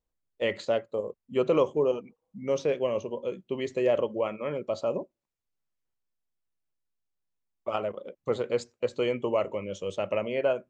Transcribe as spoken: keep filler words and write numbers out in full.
Exacto. Yo te lo juro, no sé, bueno, supo- eh, tú viste ya Rock One, ¿no? En el pasado. Vale, pues es- estoy en tu barco en eso. O sea, para mí era